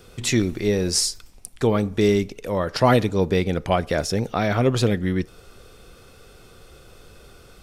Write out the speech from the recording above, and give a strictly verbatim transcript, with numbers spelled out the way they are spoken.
YouTube is going big or trying to go big into podcasting. I one hundred percent agree with you.